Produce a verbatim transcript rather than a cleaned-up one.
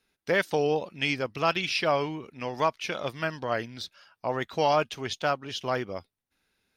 Therefore, neither bloody show nor rupture of membranes are required to establish labour.